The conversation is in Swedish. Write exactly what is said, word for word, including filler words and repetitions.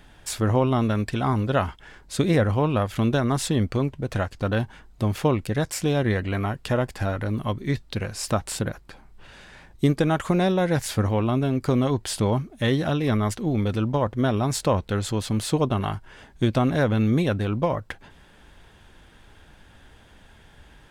förhållanden till andra, så erhålla från denna synpunkt betraktade de folkrättsliga reglerna karaktären av yttre statsrätt. Internationella rättsförhållanden kunna uppstå ej allenast omedelbart mellan stater såsom sådana, utan även medelbart